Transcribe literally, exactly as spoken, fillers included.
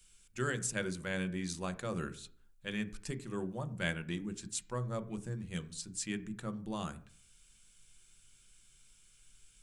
Durance had his vanities like others, and in particular one vanity which had sprung up within him since he had become blind.